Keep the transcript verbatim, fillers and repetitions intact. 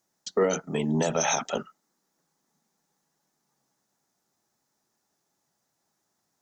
Middlesbrough may never happen.